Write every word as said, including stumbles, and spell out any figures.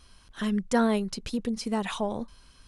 I'm dying to peep into that hole.